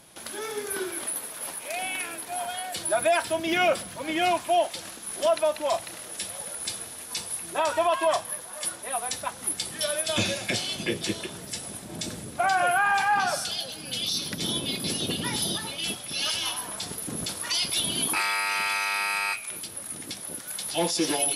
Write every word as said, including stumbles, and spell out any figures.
La verte au milieu, au milieu, au fond. Droit devant toi. Là, devant toi. Merde, elle est partie. Allez là, allez là. Ah, ah, ah. trente secondes.